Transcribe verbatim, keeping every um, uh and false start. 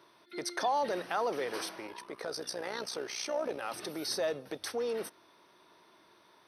It's called an elevator speech because it's an answer short enough to be said between